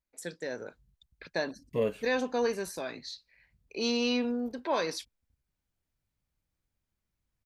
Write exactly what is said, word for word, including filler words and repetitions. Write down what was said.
de certeza. Portanto, Pois. três localizações. E depois,